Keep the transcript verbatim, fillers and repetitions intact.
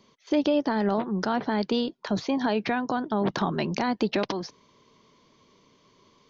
司機大佬唔該快啲，頭先喺將軍澳唐明街跌左部